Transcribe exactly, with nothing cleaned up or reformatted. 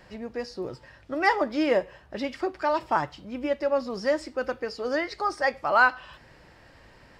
de mil pessoas. No mesmo dia, a gente foi para o Calafate. Devia ter umas duzentas e cinquenta pessoas. A gente consegue falar